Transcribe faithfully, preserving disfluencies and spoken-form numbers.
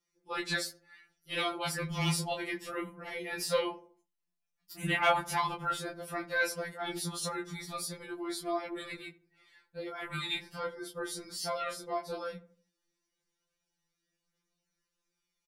like just, you know, it wasn't possible to get through, right? And so, and then I would tell the person at the front desk, like, I'm so sorry, please don't send me to voicemail. I really need, like, I really need to talk to this person. The seller is about to, like,